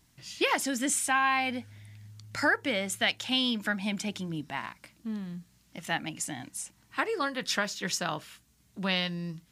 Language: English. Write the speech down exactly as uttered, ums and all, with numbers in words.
Yeah, so it was this side purpose that came from him taking me back, mm. if that makes sense. How do you learn to trust yourself when